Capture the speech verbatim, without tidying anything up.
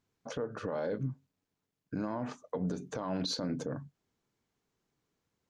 Butler Drive, north of the town centre.